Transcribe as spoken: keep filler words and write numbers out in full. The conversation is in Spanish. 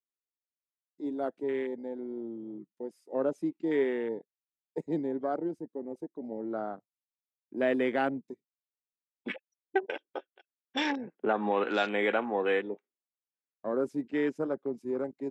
y la que en el, pues ahora sí que en el barrio se conoce como la, la elegante. La, mo- la negra modelo. Ahora sí que esa la consideran que